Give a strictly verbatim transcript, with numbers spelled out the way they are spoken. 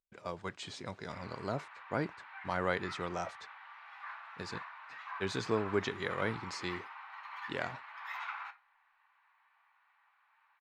of what you see. Okay, on the left, right? My right is your left. Is it? There's this little widget here, right? You can see. Yeah.